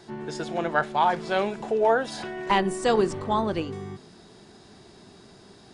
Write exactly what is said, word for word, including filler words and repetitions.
This is one of our five zone cores. And so is quality.